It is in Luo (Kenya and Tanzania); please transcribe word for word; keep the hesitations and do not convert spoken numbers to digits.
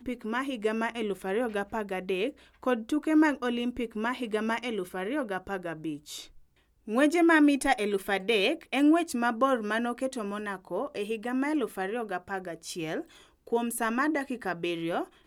Olimpik ma higa ma eluf ariyo gi apar gadek kod tuke mag Olimpik ma higa ma eluf ariyo gi apar gabich. Ng'weje ma mita eluf adek e ng'wech mabor manoketo Monaco e higa ma eluf ariyo gi apar gachiel kuom saa ma dakika abiriyo